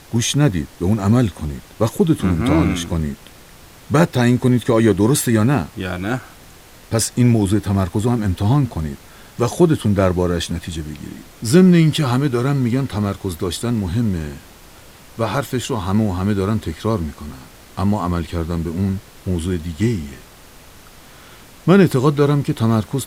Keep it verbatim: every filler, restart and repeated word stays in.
گوش ندید، به اون عمل کنید و خودتون امتحانش کنید. بعد تعیین کنید که آیا درسته یا نه. یا نه. پس این موضوع تمرکز رو هم امتحان کنید و خودتون دربارش نتیجه بگیرید. ضمن اینکه همه دارن میگن تمرکز داشتن مهمه و حرفش رو همه و همه دارن تکرار میکنن، اما عمل کردن به اون موضوع دیگه ایه. من اعتقاد دارم که تمرکز